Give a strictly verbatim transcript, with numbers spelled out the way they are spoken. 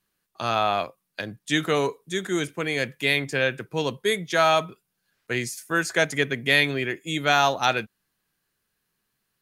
Uh, and Dooku Dooku is putting a gang to to pull a big job, but he's first got to get the gang leader Eval out of